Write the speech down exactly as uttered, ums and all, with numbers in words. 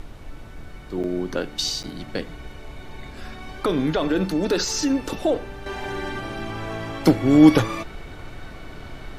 读得疲惫，更让人读得心痛，读得